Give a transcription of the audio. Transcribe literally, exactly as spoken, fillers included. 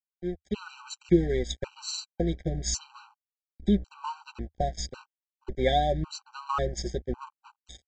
Curious honeycomb deep in plastic with the arms and senses of the